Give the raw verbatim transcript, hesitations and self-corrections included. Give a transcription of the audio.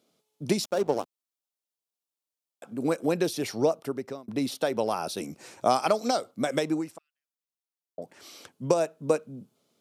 destabilized. When, when does this rupture become destabilizing? Uh, I don't know. Maybe we find out. But, but